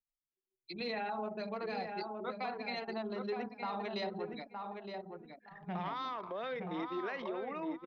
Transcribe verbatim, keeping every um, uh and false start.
இல்லையா ஒருத்தன் போட்டுருக்காங்க. ஆமா இதெல்லாம் எவ்வளவு